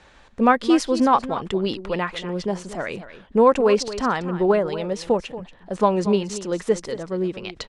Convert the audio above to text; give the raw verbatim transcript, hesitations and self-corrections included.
The Marquise was not one to weep when action was necessary, nor to waste time in bewailing a misfortune, as long as means still existed of relieving it.